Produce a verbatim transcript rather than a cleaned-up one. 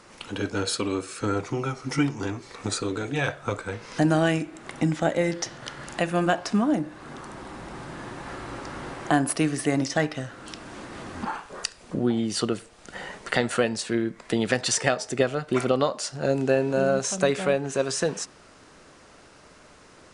I did that sort of, uh, can we go for a drink then? I sort of go, yeah, OK. And I invited everyone back to mine. And Steve was the only taker. We sort of became friends through being Adventure Scouts together, believe it or not, and then uh, mm, stay friends ever since.